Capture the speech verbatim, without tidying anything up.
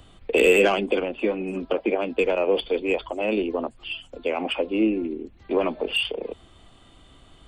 Eh, era una intervención prácticamente cada dos, tres días con él y bueno, pues llegamos allí y, y bueno, pues eh,